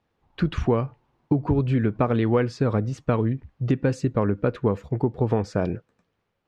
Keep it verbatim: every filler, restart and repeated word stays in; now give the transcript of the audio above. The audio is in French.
Toutefois, au cours du le parler walser a disparu, dépassé par le patois franco-provençal.